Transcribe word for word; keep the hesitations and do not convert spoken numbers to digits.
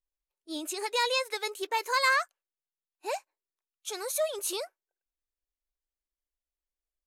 引擎和掉链子的问题拜托啦。哎，只能修引擎？